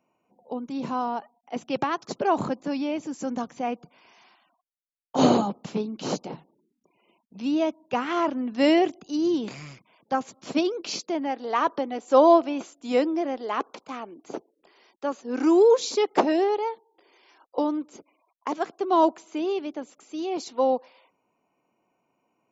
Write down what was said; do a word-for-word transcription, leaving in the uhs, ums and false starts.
Und ich habe ein Gebet gesprochen zu Jesus und habe gesagt, oh, Pfingsten. Wie gern würde ich das Pfingsten erleben, so wie es die Jünger erlebt haben. Das Rauschen hören und einfach mal sehen, wie das war, wo